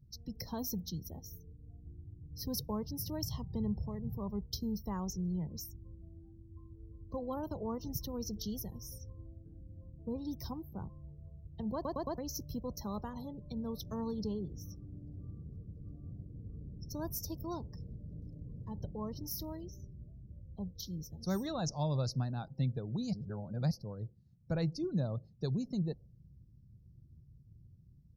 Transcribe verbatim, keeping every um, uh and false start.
It's because of Jesus. So his origin stories have been important for over two thousand years. But what are the origin stories of Jesus? Where did he come from? And what, what, what stories did people tell about him in those early days? So let's take a look at the origin stories of Jesus. So I realize all of us might not think that we have our own story, but I do know that we think that